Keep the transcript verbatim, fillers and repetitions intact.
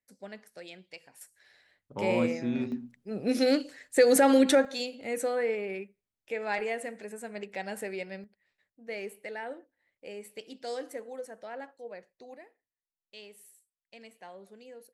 Supone que estoy en Texas, Oh, que sí. mm, ujú, se usa mucho aquí eso de que varias empresas americanas se vienen de este lado, este, y todo el seguro, o sea, toda la cobertura es en Estados Unidos.